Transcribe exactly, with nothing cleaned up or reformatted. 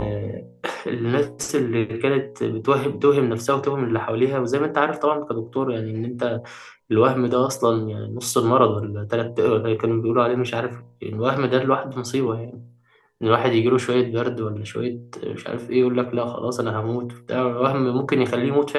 الناس اللي كانت بتوهم بتوهم نفسها وتوهم اللي حواليها. وزي ما انت عارف طبعا كدكتور، يعني ان انت الوهم ده اصلا يعني نص المرض ولا تلات، كانوا بيقولوا عليه مش عارف، الوهم ده لوحده مصيبة يعني. ان الواحد يجيله شوية برد ولا شوية مش عارف ايه، يقول لك لا خلاص انا هموت بتاع، الوهم ممكن يخليه يموت.